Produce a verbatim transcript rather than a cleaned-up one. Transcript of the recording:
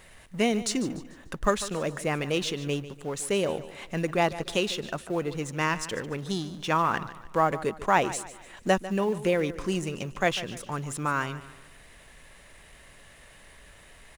Then, too, the personal examination made before sale, and the gratification afforded his master when he, John, brought a good price, left no very pleasing impressions on his mind.